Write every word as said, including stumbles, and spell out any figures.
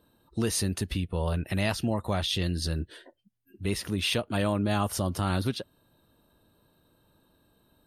listen to people and, and ask more questions and basically shut my own mouth sometimes, which